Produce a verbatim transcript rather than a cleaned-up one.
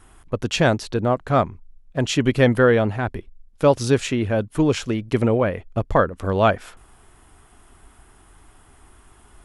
But the chance did not come, and she became very unhappy, felt as if she had foolishly given away a part of her life.